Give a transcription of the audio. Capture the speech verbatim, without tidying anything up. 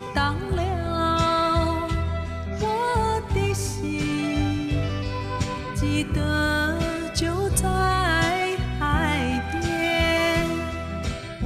当了我的心，记得就在